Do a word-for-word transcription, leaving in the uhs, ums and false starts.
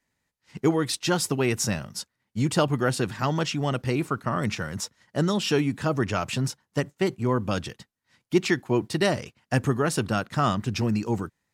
It works just the way it sounds. You tell Progressive how much you want to pay for car insurance, and they'll show you coverage options that fit your budget. Get your quote today at Progressive dot com to join the over